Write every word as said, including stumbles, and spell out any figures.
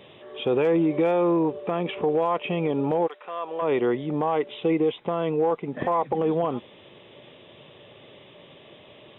So there you go. Thanks for watching, and more to come later. You might see this thing working properly one day.